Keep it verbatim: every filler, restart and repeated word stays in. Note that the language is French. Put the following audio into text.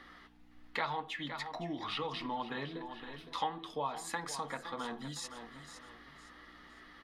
quarante-huit cours Georges Mandel, trente-trois cinq cent quatre-vingt-dix